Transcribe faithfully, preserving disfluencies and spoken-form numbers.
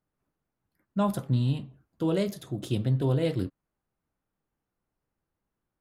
นอกจากนี้ตัวเลขจะถูกเขียนเป็นตัวเลขหรือ